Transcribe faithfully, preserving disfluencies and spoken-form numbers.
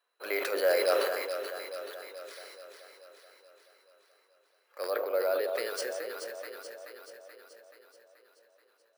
Late हो जाएगा। Cover को लगा लेते हैं अच्छे से।